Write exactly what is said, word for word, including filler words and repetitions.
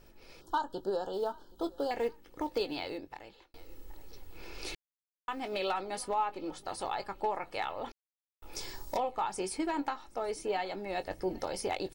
Arki pyörii jo tuttujen rutiinien ympärillä. Vanhemmilla on myös vaatimustaso aika korkealla. Olkaa siis hyvän tahtoisia ja myötätuntoisia itse.